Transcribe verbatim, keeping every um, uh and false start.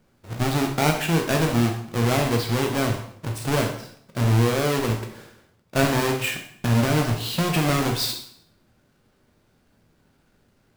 There's an actual enemy around us right now, a threat, and we're all like on edge, and that is a huge amount of